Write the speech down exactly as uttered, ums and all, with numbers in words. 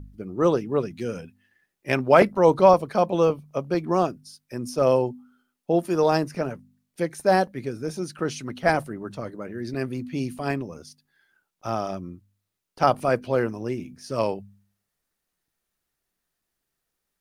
been really, really good. And White broke off a couple of, of big runs. And so hopefully the Lions kind of fix that, because this is Christian McCaffrey we're talking about here. He's an M V P finalist, um, top five player in the league. So